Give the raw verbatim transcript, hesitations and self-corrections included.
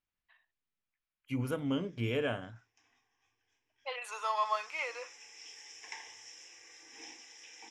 Que usa mangueira. Eles usam uma mangueira.